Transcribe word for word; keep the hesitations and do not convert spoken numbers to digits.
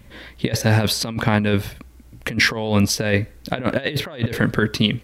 he has to have some kind of control and say. I don't. It's probably different per team.